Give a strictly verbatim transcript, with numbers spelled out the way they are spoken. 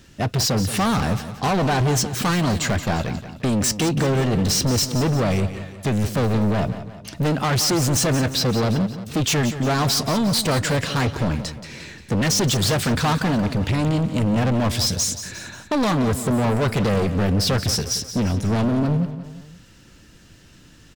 Episode five, all about his final Trek outing, being scapegoated and dismissed midway through the folding web. Then our Season seven, Episode eleven, featured Ralph's own Star Trek high point, the message of Zefram Cochrane and the Companion in Metamorphosis, along with the more workaday bread and circuses, you know, the Roman one.